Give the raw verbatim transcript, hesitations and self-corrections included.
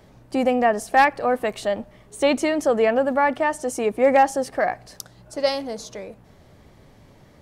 Do you think that is fact or fiction? Stay tuned until the end of the broadcast to see if your guess is correct. Today in history.